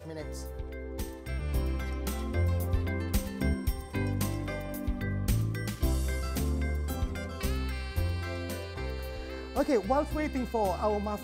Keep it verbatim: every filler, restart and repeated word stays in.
minutes. Okay, whilst waiting for our muffin